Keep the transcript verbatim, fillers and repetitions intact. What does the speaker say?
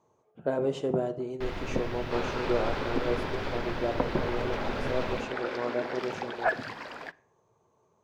روش بعدی اینه که شما ماشین رو از مغازه بخرید و با پایان اقساط ماشین رو معرفی به شما.